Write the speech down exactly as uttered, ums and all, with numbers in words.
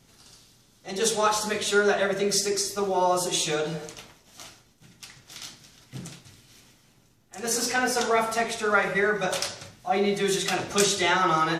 And just watch to make sure that everything sticks to the wall as it should. And this is kind of some rough texture right here, but all you need to do is just kind of push down on it.